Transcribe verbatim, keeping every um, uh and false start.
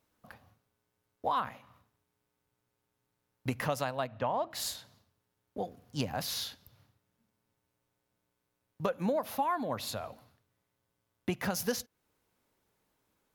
Why? Because I like dogs? Well, yes. But more, far more so, because this